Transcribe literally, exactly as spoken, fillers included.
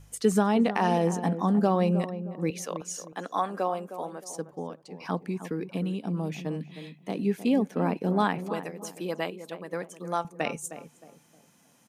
It's designed as an ongoing resource, an ongoing form of support to help you through any emotion that you feel throughout your life, whether it's fear-based or whether it's love-based.